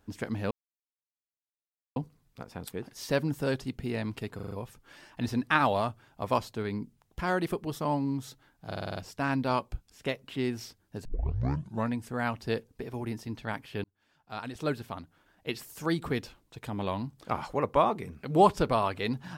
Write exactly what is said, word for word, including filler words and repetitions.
in Streatham Hill. That sounds good. seven thirty p.m. kick-off. And it's an hour of us doing parody football songs, uh, stand-up, sketches. There's running throughout it, bit of audience interaction. Uh, and it's loads of fun. It's three quid to come along. Ah, oh, what a bargain. What a bargain.